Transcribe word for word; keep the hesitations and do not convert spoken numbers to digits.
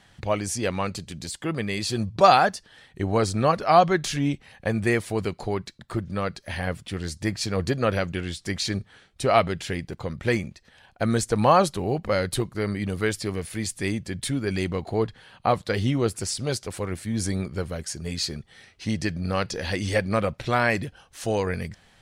policy amounted to discrimination, but it was not arbitrary, and therefore the court could not have jurisdiction or did not have jurisdiction to arbitrate the complaint. And Mister Marsdorp uh, took the University of the Free State to the Labour Court after he was dismissed for refusing the vaccination. He did not, he had not applied for an